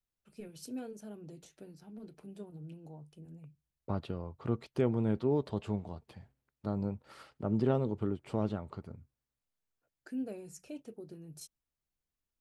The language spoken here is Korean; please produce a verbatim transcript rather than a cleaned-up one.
그렇게 열심히 하는 사람은 내 주변에서 한 번도 본 적은 없는 것 같기는 해. 맞아. 그렇기 때문에도 더 좋은 것 같아. 나는 남들이 하는 거 별로 좋아하지 않거든. 근데 스케이트보드는